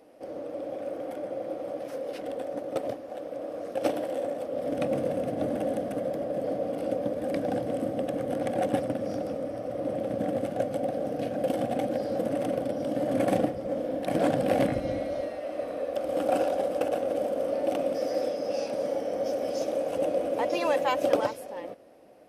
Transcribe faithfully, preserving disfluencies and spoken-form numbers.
I think it went faster last time.